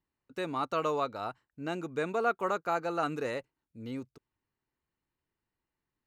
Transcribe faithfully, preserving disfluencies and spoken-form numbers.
ಜೊತೆ ಮಾತಾಡೋವಾಗ ನಂಗ್ ಬೆಂಬಲ ಕೊಡಕ್ಕಾಗಲ್ಲ ಅಂದ್ರೆ ನೀವ್